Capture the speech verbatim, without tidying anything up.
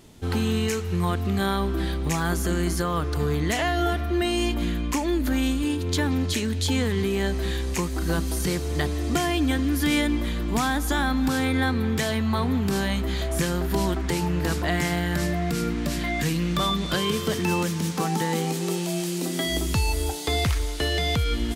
Ký ức ngọt ngào, hoa rơi gió thổi lẽ ướt mi, cũng vì chẳng chịu chia lìa. Cuộc gặp dịp đặt bẫy nhân duyên, hóa ra mười lăm đời mong người, giờ vô tình gặp em, hình bóng ấy vẫn luôn còn đây.